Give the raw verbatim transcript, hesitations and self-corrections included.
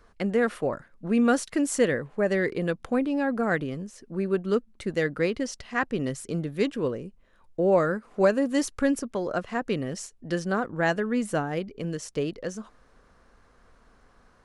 And therefore, we must consider whether in appointing our guardians we would look to their greatest happiness individually, or whether this principle of happiness does not rather reside in the state as a whole.